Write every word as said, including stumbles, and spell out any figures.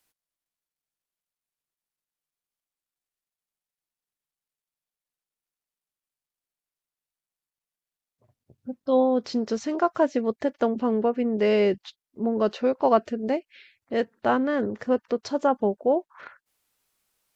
또 진짜 생각하지 못했던 방법인데 주- 뭔가 좋을 것 같은데? 일단은 그것도 찾아보고